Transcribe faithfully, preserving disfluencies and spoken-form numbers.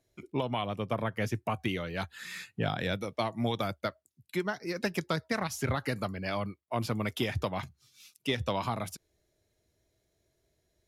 lomalla tota rakensi patioon ja, ja, ja tota muuta, että kyllä mä jotenkin toi terassin rakentaminen on, on semmoinen kiehtova, kiehtova harrastus.